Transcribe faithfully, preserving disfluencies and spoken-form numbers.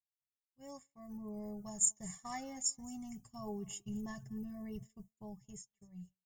Wilford Moore was the highest winning coach in McMurray football history.